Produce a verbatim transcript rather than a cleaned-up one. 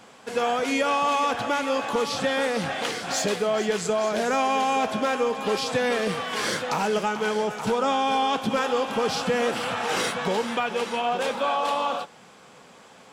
صدایات منو کشته، صدای ظاهرات منو کشته، علقمه و فرات منو کشته، گنبد و بارگات